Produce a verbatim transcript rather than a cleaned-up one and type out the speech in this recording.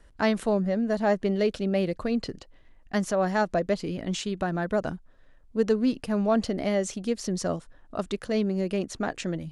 I inform him that I have been lately made acquainted, and so I have by Betty, and she by my brother, with the weak and wanton airs he gives himself of declaiming against matrimony.